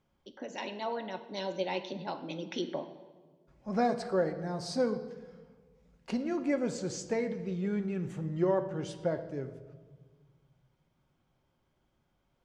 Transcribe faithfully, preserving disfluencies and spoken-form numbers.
because I know enough now that I can help many people. Well, that's great. Now, Sue, can you give us a State of the Union from your perspective